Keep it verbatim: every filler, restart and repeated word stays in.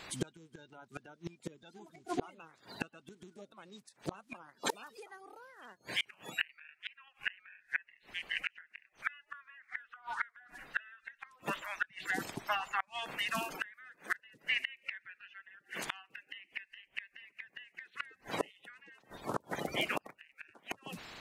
Dat, dat, dat, dat, dat niet, dat hoeft niet. Laat maar. Dat, dat, doe dat maar niet. Laat maar. Wat heb je nou raar? Niet opnemen, niet opnemen. Het is niet meer gelukt. Met mijn weggezogen bent. Uh, dit was van de niet Pas nou op, niet opnemen. Het is niet ik heb het dus Jeannette. Wat een dikke, dikke, dikke, dikke slet. Die Jeannette. Niet opnemen, niet opnemen.